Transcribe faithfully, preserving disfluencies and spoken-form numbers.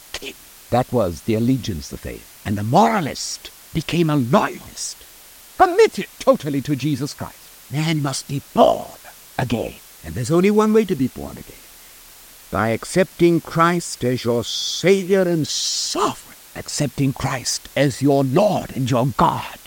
That was the allegiance of faith. And the moralist became a loyalist, committed totally to Jesus Christ. Man must be born again. And there's only one way to be born again. By accepting Christ as your Savior and Sovereign. Accepting Christ as your Lord and your God.